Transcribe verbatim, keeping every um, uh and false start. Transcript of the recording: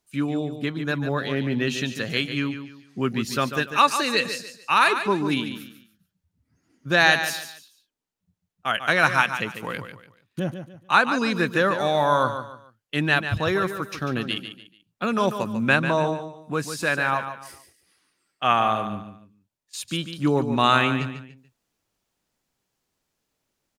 fuel, giving them more ammunition to hate you would be something. I'll say this. I believe that, all right, I got a hot take for you. Yeah. I believe that there are, in that player fraternity, I don't know if a memo was sent out, um, speak your mind.